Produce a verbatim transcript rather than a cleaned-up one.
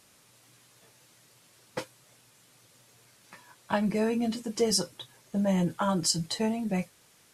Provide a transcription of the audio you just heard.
"I'm going into the desert," the man answered, turning back